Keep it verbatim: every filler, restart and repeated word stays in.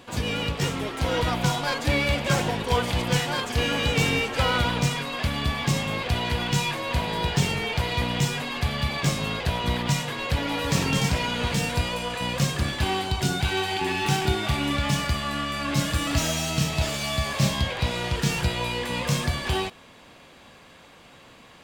Tiger, contrôle informatique, contrôle systématique.